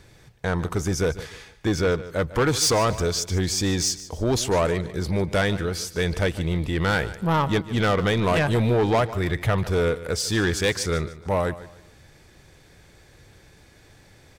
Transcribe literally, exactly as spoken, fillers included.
Um, because there's a there's a, a British scientist who says horse riding is more dangerous than taking M D M A. Wow. You, you know what I mean? Like, yeah. You're more likely to come to a serious accident by